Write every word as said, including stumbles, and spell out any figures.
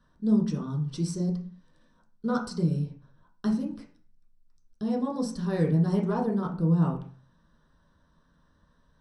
"No, John," she said. "Not today. I think I am almost tired, and I had rather not go out."